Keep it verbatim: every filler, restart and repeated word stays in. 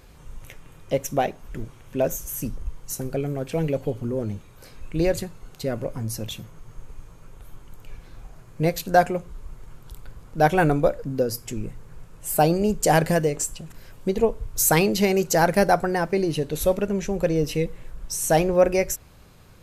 X by two plus सी संकलन अचळांक लखो भूलो नहीं। क्लियर है, जे आपणो आंसर है। नेक्स्ट दाखलो, दाखला नंबर दस जुए। साइननी चार घात एक्स है। मित्रों साइन है एनी चार घात आपने आपेली है, तो सौप्रथम शू करिए छीए साइन वर्ग एक्स